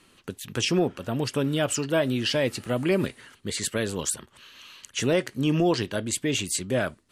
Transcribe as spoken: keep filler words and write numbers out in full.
Почему? Потому что, не обсуждая, не решая эти проблемы вместе с производством, человек не может обеспечить себя